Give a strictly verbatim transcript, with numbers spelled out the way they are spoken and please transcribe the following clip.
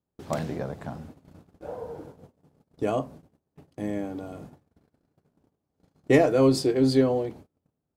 playing together come. Yeah, and uh, yeah, that was it was the only